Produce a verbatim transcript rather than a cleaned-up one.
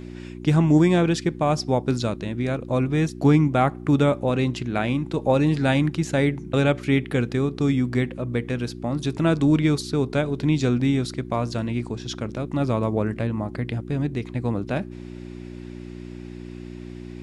कि हम moving average के पास वापस जाते हैं, we are always going back to the orange line. तो ऑरेंज लाइन की साइड अगर आप ट्रेड करते हो तो you get a better response. जितना दूर ये उससे होता है उतनी जल्दी ये उसके पास जाने की कोशिश करता है, उतना ज़्यादा वॉलेटाइल मार्केट यहाँ पे हमें देखने को मिलता है।